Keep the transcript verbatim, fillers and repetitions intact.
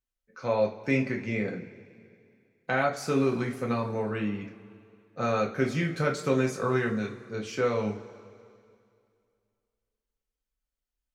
called Think Again. Absolutely phenomenal read. Because you touched on this earlier in the, the show.